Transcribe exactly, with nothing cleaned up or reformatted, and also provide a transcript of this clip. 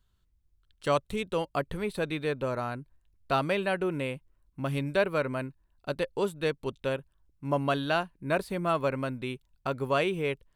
ਚੌਥੀ ਤੋਂ ਅੱਠਵੀਂ ਸਦੀ ਦੇ ਦੌਰਾਨ, ਤਾਮਿਲਨਾਡੂ ਨੇ ਮਹਿੰਦਰਵਰਮਨ ਅਤੇ ਉਸ ਦੇ ਪੁੱਤਰ ਮੱਮੱਲਾ ਨਰਸਿਮਹਾਵਰਮਨ ਦੀ ਅਗਵਾਈ ਹੇਠ